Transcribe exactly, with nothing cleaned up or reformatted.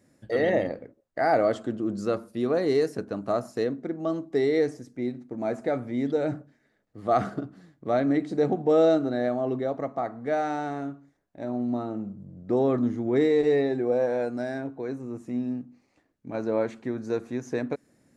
Eu também não. É, cara, eu acho que o desafio é esse, é tentar sempre manter esse espírito, por mais que a vida vá, vai meio que te derrubando, né? É um aluguel para pagar, é uma dor no joelho, é, né? Coisas assim. Mas eu acho que o desafio sempre